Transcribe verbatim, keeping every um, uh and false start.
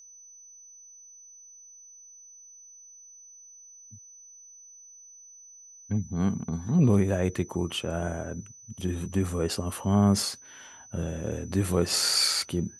Mhm, mhm. Bon, il a été coach à The, The Voice en France, euh, The Voice qui,